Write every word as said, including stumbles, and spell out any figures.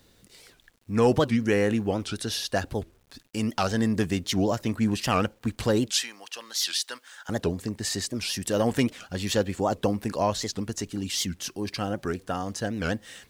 nobody really wanted to step up in as an individual. I think we was trying to, we played too much on the system, and I don't think the system suits. I don't think, as you said before, I don't think our system particularly suits us trying to break down ten men.